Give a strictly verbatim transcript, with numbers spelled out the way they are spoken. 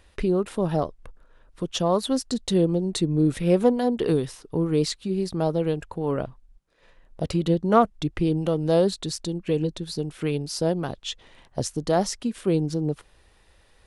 appealed for help, for Charles was determined to move heaven and earth or rescue his mother and Cora. But he did not depend on those distant relatives and friends so much as the dusky friends in the